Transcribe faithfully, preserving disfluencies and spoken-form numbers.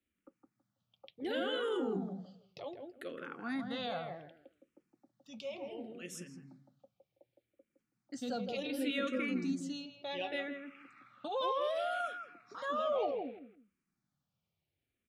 No! Don't, Don't go that way. There. The game won't listen. Is can, can you see okay, D C, back yep. there? Oh! No!